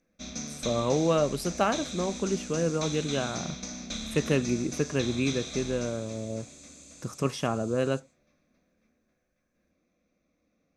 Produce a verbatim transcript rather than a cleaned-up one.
فهو بس انت عارف ان هو كل شوية بيقعد يرجع فكرة جديدة، فكرة جديدة كده تخطرش على بالك.